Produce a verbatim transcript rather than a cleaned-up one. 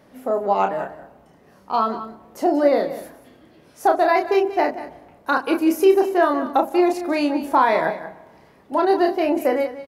for water, um, to live. So that I think that uh, if you see the film A Fierce Green Fire, one of the things that it